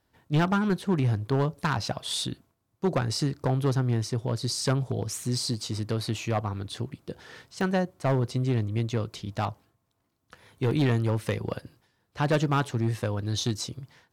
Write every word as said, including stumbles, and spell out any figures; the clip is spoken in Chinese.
你要帮他们处理很多大小事，不管是工作上面的事或是生活私事，其实都是需要帮他们处理的。像在找我经纪人里面就有提到，有艺人有绯闻，他就要去帮他处理绯闻的事情，